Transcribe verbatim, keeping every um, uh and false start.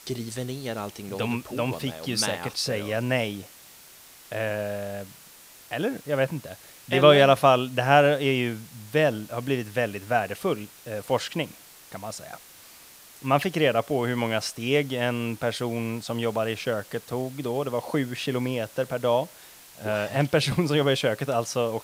skriver ner allting de, de på De fick ju säkert säga och... nej. Eh, eller? Jag vet inte. Det eller... var i alla fall, det här är ju väl, har blivit väldigt värdefull eh, forskning, kan man säga. Man fick reda på hur många steg en person som jobbade i köket tog då. Det var sju kilometer per dag. Eh, en person som jobbar i köket alltså och